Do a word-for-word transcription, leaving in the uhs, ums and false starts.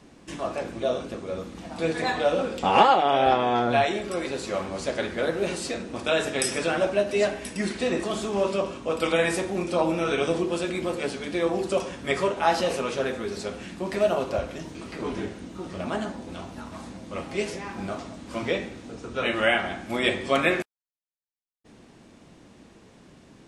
No, acá jurado, este jurado. Entonces este jurado, ah. la improvisación, o sea, calificar la improvisación, mostrar esa calificación a la platea y ustedes con su voto otorgarán ese punto a uno de los dos grupos de equipos que a su criterio gusto mejor haya desarrollado la improvisación. ¿Con qué van a votar? ¿Eh? ¿Con qué? ¿Con la mano? No. ¿Con los pies? No. ¿Con qué? Muy bien. Con el